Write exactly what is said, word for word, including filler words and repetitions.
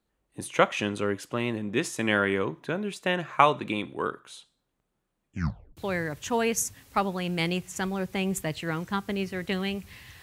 Instructions are explained in this scenario to understand how the game works. Employer of choice, probably many similar things that your own companies are doing.